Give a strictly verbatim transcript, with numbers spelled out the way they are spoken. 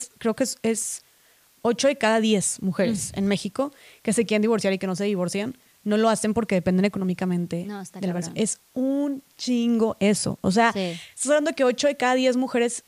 creo que es, es ocho de cada diez mujeres mm. en México que se quieren divorciar y que no se divorcian. No lo hacen porque dependen económicamente no, de la persona. Es un chingo eso. O sea, sí. estás hablando que ocho de cada diez mujeres